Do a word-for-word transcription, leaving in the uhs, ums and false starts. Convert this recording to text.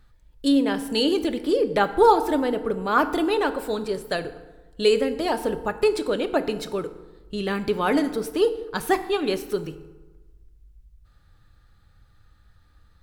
ఈ నా స్నేహితుడికి డబ్బు అవసరమైనప్పుడు మాత్రమే నాకు ఫోన్ చేస్తాడు, లేదంటే అసలు పట్టించుకోనే పట్టించుకోడు. ఇలాంటి వాళ్ళని చూస్తే అసహ్యం వేస్తుంది.